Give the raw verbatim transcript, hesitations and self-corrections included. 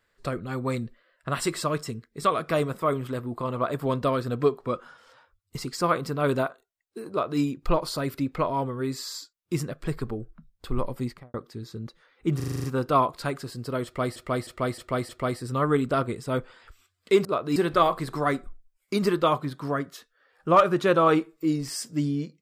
don't know when. And that's exciting. It's not like Game of Thrones level, kind of like everyone dies in a book, but it's exciting to know that like the plot safety, plot armor is, isn't applicable to a lot of these characters. And Into the Dark takes us into those places, places, places, places, places, and I really dug it. So Into, like, the, Into the Dark is great. Into the Dark is great. Light of the Jedi is the